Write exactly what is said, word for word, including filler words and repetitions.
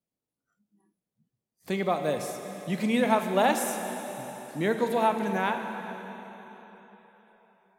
Think about this. You can either have less, miracles will happen in that,